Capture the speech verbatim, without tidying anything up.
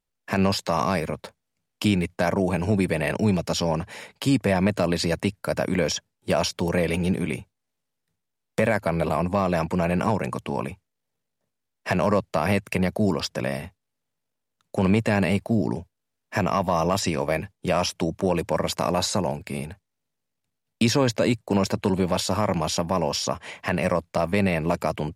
Hän nostaa airot, kiinnittää ruuhen huviveneen uimatasoon, kiipeää metallisia tikkaita ylös ja astuu reelingin yli. Peräkannella on vaaleanpunainen aurinkotuoli. Hän odottaa hetken ja kuulostelee. Kun mitään ei kuulu, hän avaa lasioven ja astuu puoliporrasta alas salonkiin. Isoista ikkunoista tulvivassa harmaassa valossa hän erottaa veneen lakatun